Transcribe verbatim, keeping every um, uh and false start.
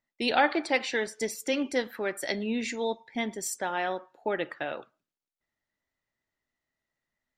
The architecture is distinctive for its unusual pentastyle portico.